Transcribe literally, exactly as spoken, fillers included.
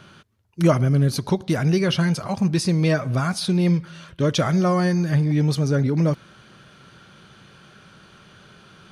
Ja, wenn man jetzt so guckt, die Anleger scheinen es auch ein bisschen mehr wahrzunehmen. Deutsche Anleihen, hier muss man sagen, die Umlauf